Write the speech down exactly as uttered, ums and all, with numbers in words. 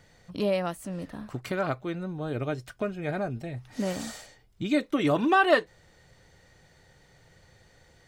예, 맞습니다. 국회가 갖고 있는 뭐 여러 가지 특권 중에 하나인데 네. 이게 또 연말에